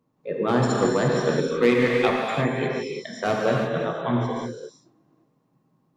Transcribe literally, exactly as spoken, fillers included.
It lies to the west of the crater Alpetrakis and southwest of Alphonsus.